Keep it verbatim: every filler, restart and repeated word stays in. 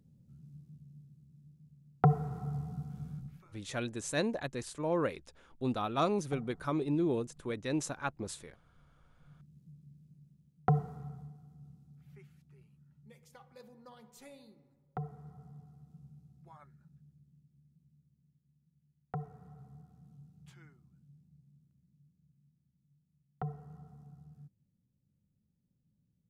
We shall descend at a slow rate, and our lungs will become inured to a denser atmosphere. fifteen. Next up, level nineteen. One. Two.